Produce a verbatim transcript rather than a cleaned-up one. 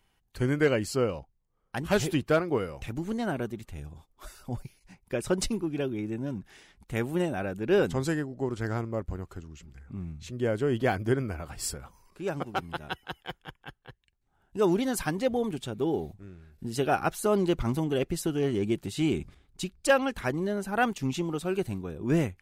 되는 데가 있어요. 아니, 할 수도 대, 있다는 거예요. 대부분의 나라들이 돼요. 그러니까 선진국이라고 얘기되는 대부분의 나라들은 전 세계 국어로 제가 하는 말 번역해주고 싶네요. 음. 신기하죠? 이게 안 되는 나라가 있어요. 그게 한국입니다. 그러니까 우리는 산재보험조차도 음. 제가 앞선 이제 방송들 에피소드에 얘기했듯이 직장을 다니는 사람 중심으로 설계된 거예요. 왜?